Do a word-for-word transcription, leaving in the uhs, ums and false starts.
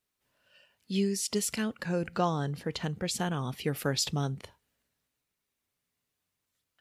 Use discount code GONE for ten percent off your first month.